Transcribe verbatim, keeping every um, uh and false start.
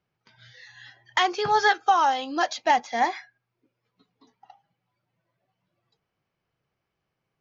And he wasn't faring much better.